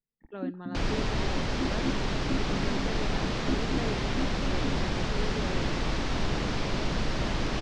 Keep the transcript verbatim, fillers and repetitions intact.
incloent malalties cardiovasculars.